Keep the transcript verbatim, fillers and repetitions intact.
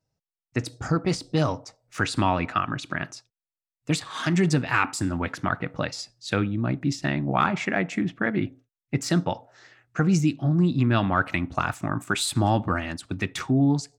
that's purpose-built for small e-commerce brands. There's hundreds of apps in the Wix marketplace. So you might be saying, why should I choose Privy? It's simple. Privy is the only email marketing platform for small brands with the tools